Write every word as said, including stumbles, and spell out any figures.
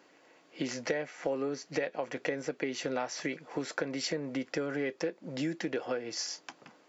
His death follows that of the cancer patient last week, whose condition deteriorated due to the haze.